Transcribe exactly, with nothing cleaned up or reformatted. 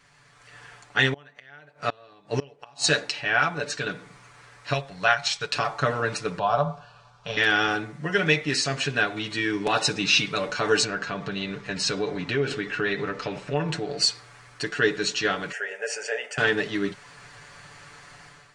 I want to add um, a little offset tab that's going to help latch the top cover into the bottom. And we're going to make the assumption that we do lots of these sheet metal covers in our company, and so what we do is we create what are called form tools to create this geometry. And this is any time that you would